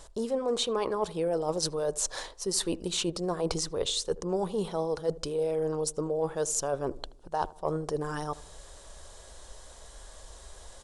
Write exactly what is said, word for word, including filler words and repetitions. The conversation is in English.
even when she might not hear her lover's words, so sweetly she denied his wish, that the more he held her dear, and was the more her servant for that fond denial.